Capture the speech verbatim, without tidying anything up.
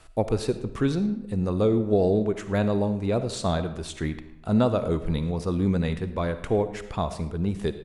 Opposite the prison, in the low wall which ran along the other side of the street, another opening was illuminated by a torch passing beneath it.